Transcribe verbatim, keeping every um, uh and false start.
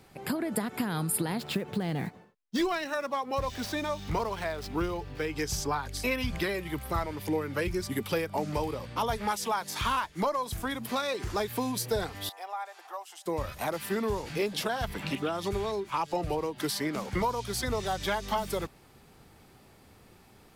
Coda.com slash trip planner. You ain't heard about Moto Casino? Moto has real Vegas slots. Any game you can find on the floor in Vegas, you can play it on Moto. I like my slots hot. Moto's free to play, like food stamps. In line at the grocery store, at a funeral, in traffic. Keep your eyes on the road. Hop on Moto Casino. Moto Casino got jackpots that are